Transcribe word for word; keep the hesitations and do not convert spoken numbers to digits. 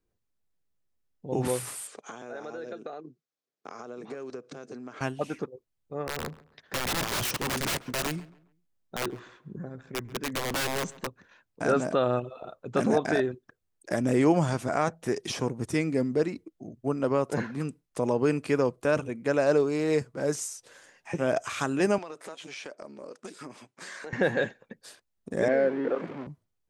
والله. أوف على أيام ما على دخلت ال... عنده. على الجودة بتاعة المحل. حاطط اه كان في عاشور بلاك ألف يخرب بيت الجمدان يا اسطى. يا انا اسطى انت طلبت انا ايه؟ انا يومها فقعت شوربتين جمبري، وكنا بقى طالبين طلبين كده وبتاع. الرجاله قالوا ايه بس احنا حلنا ما نطلعش الشقه النهارده. يعني